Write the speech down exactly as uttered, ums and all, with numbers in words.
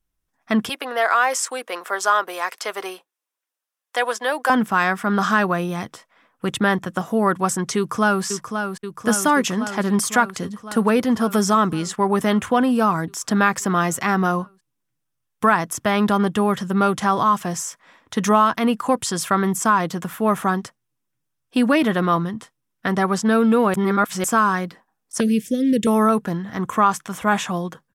and keeping their eyes sweeping for zombie activity. There was no gunfire from the highway yet, which meant that the horde wasn't too close. Too close, too close the sergeant close, had instructed close, to wait until the zombies were within twenty yards to maximize ammo. Bretz banged on the door to the motel office to draw any corpses from inside to the forefront. He waited a moment, and there was no noise on Murphy's side, so he flung the door open and crossed the threshold,